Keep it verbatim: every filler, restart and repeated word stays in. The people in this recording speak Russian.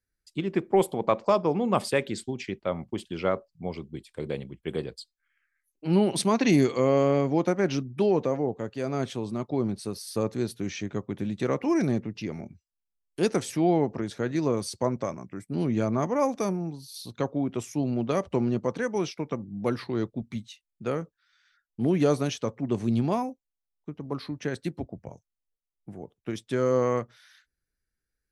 Или ты просто вот откладывал, ну, на всякий случай, там, пусть лежат, может быть, когда-нибудь пригодятся? Ну, смотри, э, вот опять же, до того, как я начал знакомиться с соответствующей какой-то литературой на эту тему, это все происходило спонтанно. То есть, ну, я набрал там с- какую-то сумму, да, потом мне потребовалось что-то большое купить, да. Ну, я, значит, оттуда вынимал какую-то большую часть и покупал. Вот. То есть, э,